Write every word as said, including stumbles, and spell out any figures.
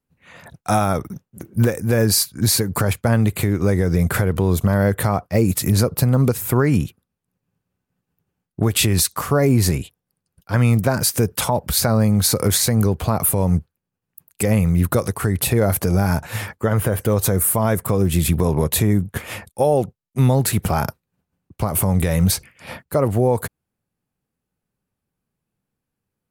Uh, th- there's so Crash Bandicoot, Lego The Incredibles, Mario Kart eight is up to number three, which is crazy. I mean, that's the top selling sort of single platform game. You've got The Crew two after that, Grand Theft Auto five, Call of Duty World War two, all multi-plat platform games. God of War